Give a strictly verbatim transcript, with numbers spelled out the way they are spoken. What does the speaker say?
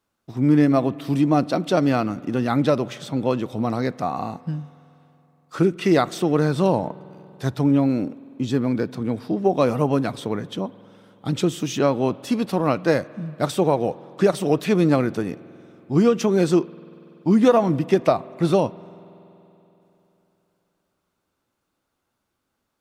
국민의힘하고 둘이만 짬짬이하는 이런 양자독식 선거 이제 그만하겠다. 음. 그렇게 약속을 해서 대통령 이재명 대통령 후보가 여러 번 약속을 했죠. 안철수 씨하고 티비 토론할 때 음. 약속하고 그 약속 어떻게 믿냐 그랬더니 의원총회에서 의결하면 믿겠다. 그래서